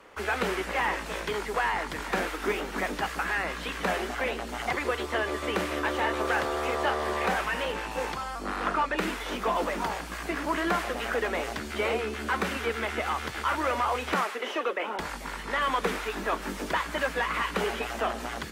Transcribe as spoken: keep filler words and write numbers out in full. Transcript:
Cause I'm in disguise, into eyes and evergreen, crept up behind, she turned and screamed. Everybody turned to see, I tried to run, tripped up and hurt my knee. I can't believe she got away. Think of all the love that we could have made. Jay, I really did mess it up. I ruined my only chance with the sugar bait. Now I'm a big TikTok, back to the flat hat and the kick top.